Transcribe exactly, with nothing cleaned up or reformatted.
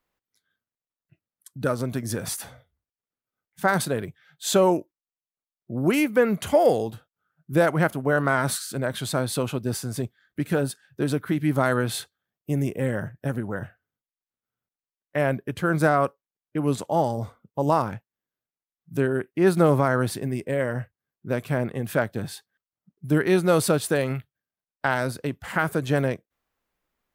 doesn't exist. Fascinating. So we've been told that we have to wear masks and exercise social distancing because there's a creepy virus in the air everywhere. And it turns out it was all a lie. There is no virus in the air that can infect us. There is no such thing as a pathogenic